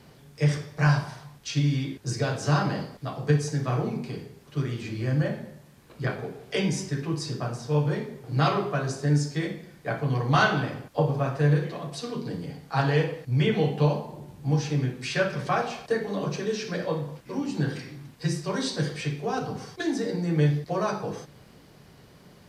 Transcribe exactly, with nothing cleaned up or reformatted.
ich praw. Czy zgadzamy na obecne warunki, w których żyjemy, jako instytucje państwowe, naród palestyński, jako normalne obywatele, to absolutnie nie. Ale mimo to musimy przetrwać. Tego nauczyliśmy od różnych historycznych przykładów, między innymi Polaków.